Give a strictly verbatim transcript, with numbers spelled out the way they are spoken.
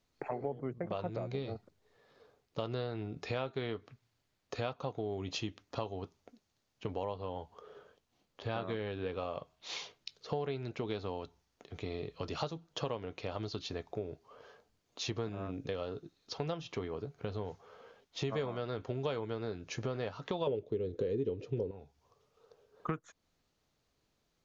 방법을 생각하지 맞는 게 않으면. 나는 대학을 대학하고 우리 집하고 좀 멀어서 대학을 아. 내가 서울에 있는 쪽에서 이렇게 어디 하숙처럼 이렇게 하면서 지냈고 집은 아. 내가 성남시 쪽이거든. 그래서 집에 아. 오면은 본가에 오면은 주변에 학교가 많고 이러니까 애들이 엄청 많아. 그렇지.